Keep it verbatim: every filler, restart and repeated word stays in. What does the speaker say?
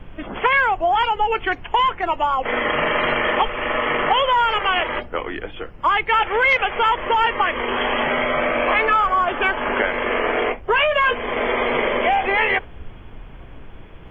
It's terrible. I don't know what you're talking about. Oh, hold on a minute. Oh, yes, sir. I got Remus outside my... Hang on, Isaac. Okay. Remus! Get in here.